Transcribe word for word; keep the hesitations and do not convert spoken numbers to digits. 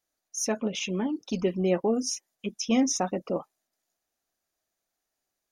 Sur le chemin qui devenait rose, Étienne s'arrêta.